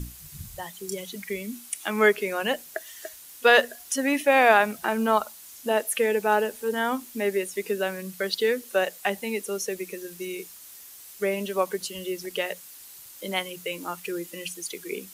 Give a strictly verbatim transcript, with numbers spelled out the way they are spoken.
that is yet a dream. I'm working on it. But to be fair, I'm I'm not that scared about it for now. Maybe it's because I'm in first year, but I think it's also because of the range of opportunities we get in anything after we finish this degree.